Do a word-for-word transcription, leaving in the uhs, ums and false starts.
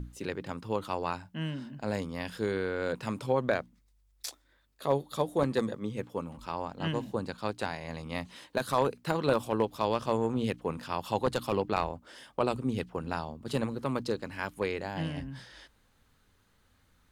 สิเลยไปทำโทษเขาวะ อืม อะไรอย่างเงี้ยคือทำโทษแบบเขาเขาควรจะแบบมีเหตุผลของเขาอ่ะเราก็ควรจะเข้าใจอะไรเงี้ยแล้วเขาถ้าเราเคารพเขาว่าเขามีเหตุผลเขาเขาก็จะเคารพเราว่าเราก็มีเหตุผลเราเพราะฉะนั้นมันก็ต้องมาเจอกันฮาล์ฟเวย์ได้